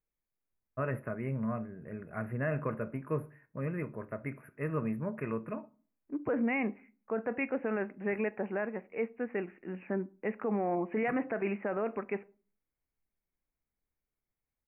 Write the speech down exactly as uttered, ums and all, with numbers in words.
Ahora está bien, ¿no? El- el- al final el cortapicos, bueno, yo le digo cortapicos, ¿es lo mismo que el otro? Pues men, cortapicos son las regletas largas. Esto es el, el sen- es como, se llama estabilizador porque es